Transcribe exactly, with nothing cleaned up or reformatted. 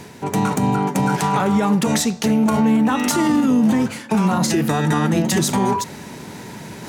A young dog came rolling up to me and asked if I'd money to sport.